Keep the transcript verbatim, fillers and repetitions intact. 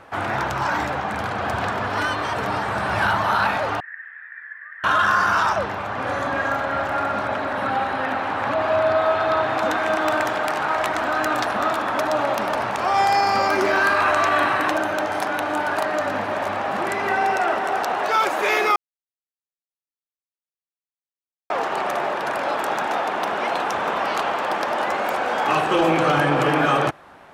Achtung, kein Blinder.